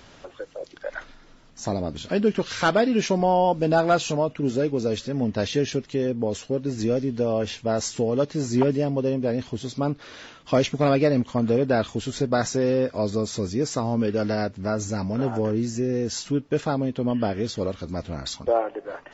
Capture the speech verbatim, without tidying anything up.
اقتصادی برم. سلامت باشید. آقای دکتر، خبری رو شما به نقل از شما تو روزهای گذشته منتشر شد که بازخورد زیادی داشت و سوالات زیادی هم ما داریم در این خصوص. من خواهش میکنم اگر امکان داره در خصوص بحث آزادسازی سهام عدالت و زمان واریز سود بفرمایید تا من بقیه سوالات خدمتتون عرض کنم. بله بله.